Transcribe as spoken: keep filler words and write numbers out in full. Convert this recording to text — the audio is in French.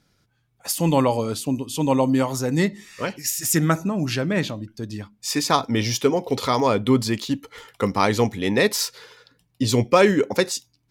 sont dans, leur, sont, sont dans leurs meilleures années. Ouais. C'est, c'est maintenant ou jamais, j'ai envie de te dire. C'est ça. Mais justement, contrairement à d'autres équipes, comme par exemple les Nets, ils n'ont pas eu... En fait,